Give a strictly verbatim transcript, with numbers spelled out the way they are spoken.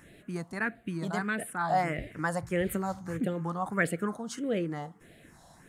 terapia, terapia, não é massagem. É, mas aqui antes ela tem uma boa numa conversa, é que eu não continuei, né?